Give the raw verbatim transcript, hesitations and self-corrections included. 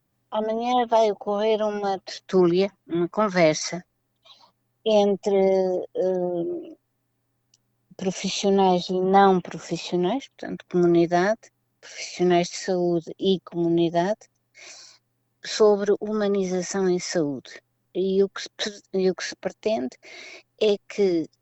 Amanhã vai ocorrer uma tertúlia, uma conversa entre eh, profissionais e não profissionais, portanto, comunidade, profissionais de saúde e comunidade, sobre humanização em saúde. E o que se, e o que se pretende é que